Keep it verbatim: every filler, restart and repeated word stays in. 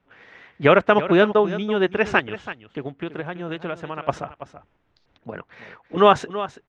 Y ahora estamos cuidando a un niño de tres años, que cumplió tres años, de hecho, la semana pasada. Bueno, uno hace, uno hace,